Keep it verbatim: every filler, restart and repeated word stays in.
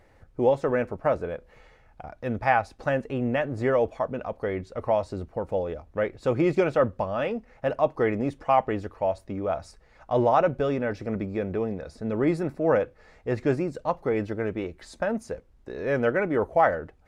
who also ran for president uh, in the past, plans a net zero apartment upgrades across his portfolio, right? So he's going to start buying and upgrading these properties across the U S. A lot of billionaires are going to begin doing this. And the reason for it is because these upgrades are going to be expensive and they're going to be required.